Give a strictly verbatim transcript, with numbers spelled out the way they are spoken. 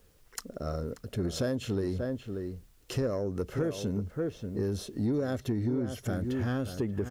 uh, to essentially, essentially kill the person, kill the person is you have to use fantastic